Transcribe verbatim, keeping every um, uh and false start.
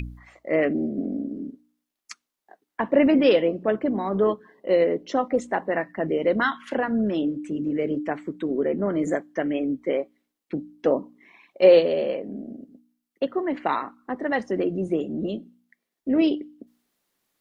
ehm, a prevedere in qualche modo eh, ciò che sta per accadere, ma frammenti di verità future, non esattamente tutto. E, e come fa? Attraverso dei disegni. Lui